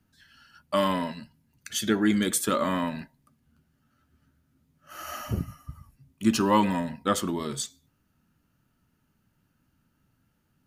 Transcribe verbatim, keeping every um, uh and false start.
Um, she did a remix to um, Get Your Roll On. That's what it was.